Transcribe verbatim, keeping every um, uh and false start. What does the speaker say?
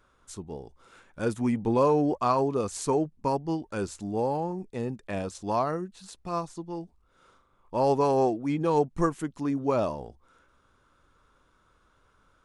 as we blow out a soap bubble as long and as large as possible, although we know perfectly well